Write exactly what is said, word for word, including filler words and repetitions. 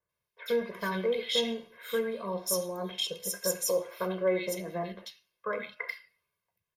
Through the foundation, Free also launched the successful fundraising event, Break!